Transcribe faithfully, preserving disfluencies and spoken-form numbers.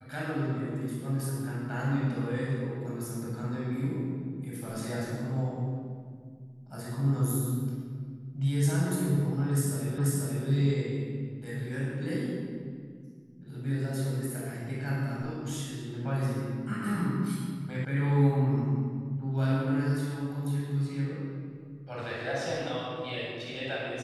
Acá lo de- ellos cuando están cantando y todo eso, o cuando están tocando en vivo, eh, parce, hace como, hace como unos diez años que fui como al estadio, al estadio de, de River Plate, esos videos así donde está la gente cantando, ush, eso me parece, pero mm, ¿tú alguna vez has ido a un concierto así de rock? Por desgracia, no. Y en Chile también